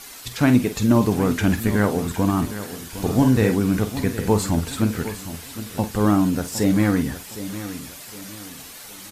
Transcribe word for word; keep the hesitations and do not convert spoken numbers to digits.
trying to get to know the world, trying to figure out what was going on. But one day we went up to get the bus home to Swinford, up around that same area.